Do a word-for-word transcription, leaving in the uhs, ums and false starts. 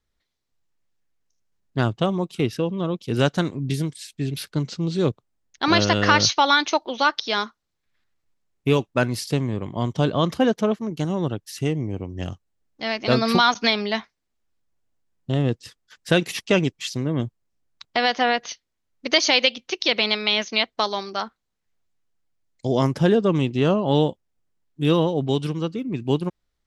Ya tamam, okeyse onlar okey. Zaten bizim bizim sıkıntımız yok. Ama işte Ee, Kaş falan çok uzak ya. Yok, ben istemiyorum. Antalya Antalya tarafını genel olarak sevmiyorum ya. Evet, Ya çok, inanılmaz nemli. evet. Sen küçükken gitmiştin değil mi? Evet, evet. Bir de şeyde gittik ya benim mezuniyet balomda. O Antalya'da mıydı ya? O, yo, o Bodrum'da değil miydi? Bodrum.